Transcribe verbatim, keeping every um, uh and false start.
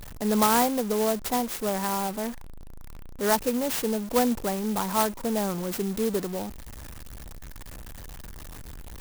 In the mind of the Lord Chancellor, however, the recognition of Gwynplaine by Hardquanonne was indubitable.